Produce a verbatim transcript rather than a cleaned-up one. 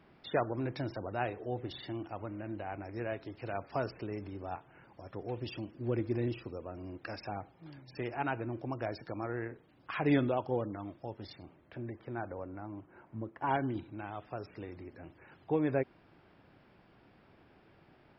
shi a gwamnatinsa ba za a yi ofishin abin nan da a Najeriya ke kira first lady ba, wato ofishin uwar gidan shugaban kasa. Sai ana ganin kuma gashi kamar har yanzu akwai wannan ofishin tunda kina da wannan mukami na first lady din. Ko me